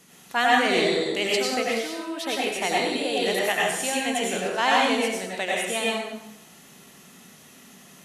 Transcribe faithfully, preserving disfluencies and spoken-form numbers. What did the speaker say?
fan del, del show de Jesús, hay que salir, y las canciones y los bailes me parecían